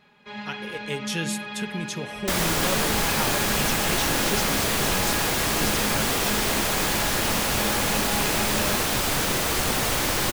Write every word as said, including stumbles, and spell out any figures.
I, it, it just took me to a whole new level of how education systems is.